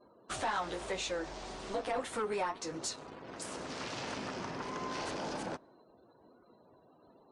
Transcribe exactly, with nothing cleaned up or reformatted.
Found a fissure. Look out for reactant.